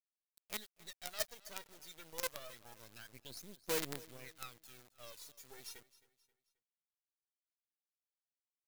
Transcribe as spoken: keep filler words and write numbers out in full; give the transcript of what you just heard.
And, and I think tackling's even more valuable than that because he's played his way out to a situation